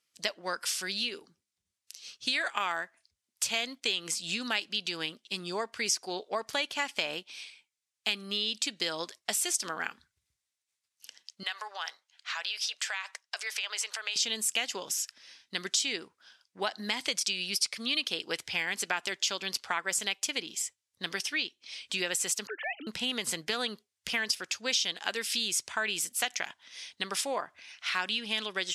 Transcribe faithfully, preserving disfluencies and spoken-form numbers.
that work for you. Here are ten things you might be doing in your preschool or play cafe and need to build a system around. Number one, how do you keep track of your family's information and schedules? Number two, what methods do you use to communicate with parents about their children's progress and activities? Number three, do you have a system for tracking payments and billing parents for tuition, other fees, parties, et cetera? Number four, how do you handle registration